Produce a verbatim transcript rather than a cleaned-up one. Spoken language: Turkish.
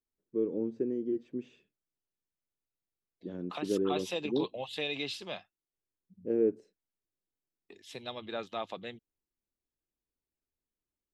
Böyle on seneyi geçmiş yani Kaç sigaraya kaç senedir başladı. on sene geçti mi? Evet. Senin ama biraz daha fazla. Benim